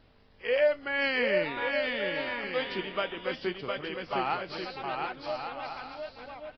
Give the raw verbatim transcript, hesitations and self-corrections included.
Amen. Amen. I'm going to deliver the message to three parts.